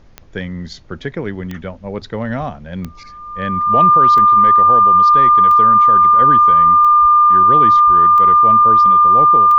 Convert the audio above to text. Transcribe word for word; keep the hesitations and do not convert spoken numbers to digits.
things, particularly when you don't know what's going on. And and one person can make a horrible mistake, and if they're in charge of everything, you're really screwed. But if one person at the local